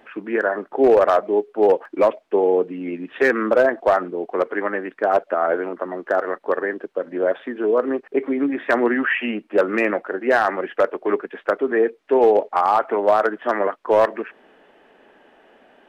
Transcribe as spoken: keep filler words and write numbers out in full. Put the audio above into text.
subire ancora dopo l'otto di dicembre, quando con la prima nevicata è venuta a mancare la corrente per diversi giorni, e quindi siamo riusciti, almeno crediamo rispetto a quello che ci è stato detto, a trovare diciamo l'accordo